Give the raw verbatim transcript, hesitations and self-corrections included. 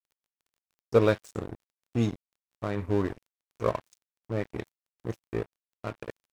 Dyletswydd, du, baen hwyr, dros, megis, milltir, adeg